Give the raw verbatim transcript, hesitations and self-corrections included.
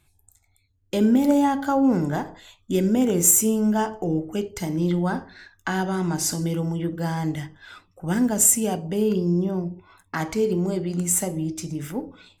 Emmere y'akawunga y'emmere esinga okwettanirwa ab'amasomero mu Uganda kubanga si ya bbeeyi nnyo ate erimu ebiriisa biyitirivu